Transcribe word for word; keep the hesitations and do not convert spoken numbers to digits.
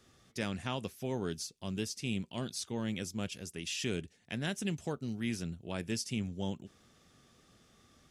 down how the forwards on this team aren't scoring as much as they should, and that's an important reason why this team won't